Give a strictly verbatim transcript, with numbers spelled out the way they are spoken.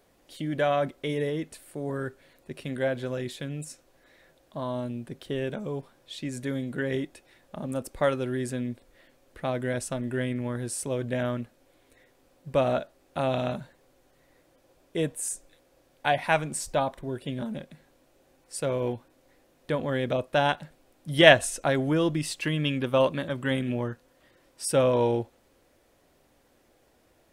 Q Dog eighty-eight for the congratulations on the kiddo. She's doing great. Um, that's part of the reason progress on Grain War has slowed down. But uh, it's I haven't stopped working on it, so don't worry about that. Yes, I will be streaming development of Grain War, so